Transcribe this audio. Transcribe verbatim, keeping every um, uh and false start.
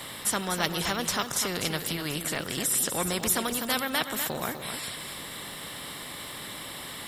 someone that you haven't talked to in a few weeks at least, or maybe someone you've never met before.